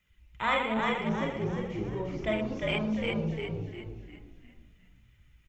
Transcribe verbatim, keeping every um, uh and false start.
and also studies and